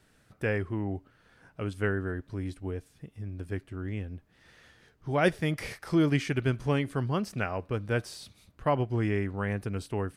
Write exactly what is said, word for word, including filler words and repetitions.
Day, who I was very, very pleased with in the victory, and who I think clearly should have been playing for months now, but that's probably a rant and a story